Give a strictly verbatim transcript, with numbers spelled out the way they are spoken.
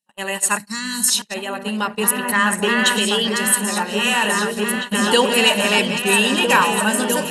ela é sarcástica e ela tem uma perspicácia bem diferente, assim, da galera. Então, ela é, ela é bem legal. Mas não